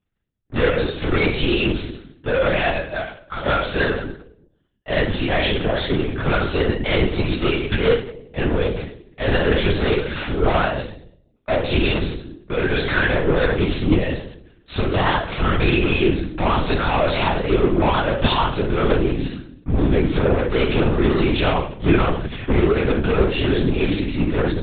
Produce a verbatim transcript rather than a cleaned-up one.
there was three teams that had uh, Clemson, N C, I should actually Clemson, N C State, Pitt, and Wake. And then there's just a flood of teams that are just kind of where we see it. So that, for me, means Boston College has a lot of possibilities moving forward. They can really jump, you know. We look at the Blue Shoes in the A C C, there's